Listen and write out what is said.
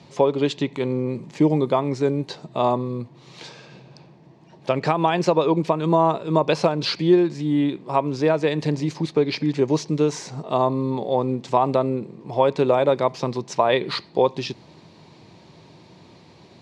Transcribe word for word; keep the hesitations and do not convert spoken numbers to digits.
folgerichtig in Führung gegangen sind. Ähm, Dann kam Mainz aber irgendwann immer, immer besser ins Spiel. Sie haben sehr, sehr intensiv Fußball gespielt, wir wussten das. Ähm, und waren dann heute leider, gab es dann so zwei sportliche